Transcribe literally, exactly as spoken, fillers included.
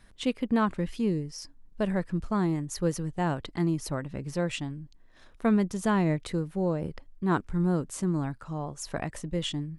She could not refuse, but her compliance was without any sort of exertion, from a desire to avoid, not promote similar calls for exhibition.